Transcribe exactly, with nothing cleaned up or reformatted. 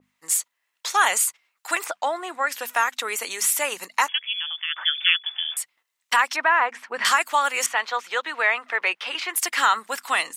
Plus, Quince only works with factories that use safe and ethical. Pack your bags with high-quality essentials you'll be wearing for vacations to come with Quince.